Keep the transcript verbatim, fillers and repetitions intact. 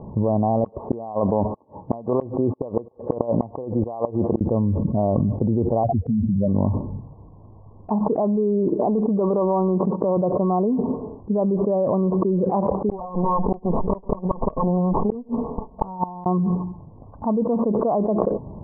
tvoja najlepšia alebo najdôležitejšia vec, ktorá, na ktorej ti záleží pri tom, pri tej práci, čo si venula? Asi, aby, aby tí dobrovoľníci z toho dačo mali, že aby si aj oni z tých akcií alebo pri tých športoch dačo odnesli a aby to všetko aj tak